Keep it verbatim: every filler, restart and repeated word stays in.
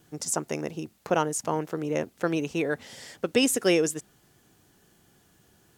to something that he put on his phone for me to for me to hear. But basically, it was the